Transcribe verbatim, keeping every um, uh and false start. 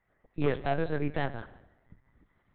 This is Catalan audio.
i està deshabitada.